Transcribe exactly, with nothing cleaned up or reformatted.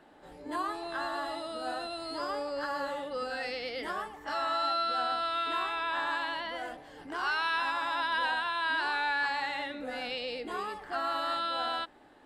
nói ai vừa, nói ai vừa, nói ai vừa, nói ai vừa, nói ai vừa, nói ai vừa.